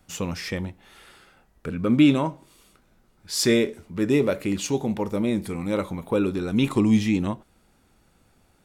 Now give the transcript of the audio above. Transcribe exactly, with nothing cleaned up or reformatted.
sono scemi. Per il bambino, se vedeva che il suo comportamento non era come quello dell'amico Luigino,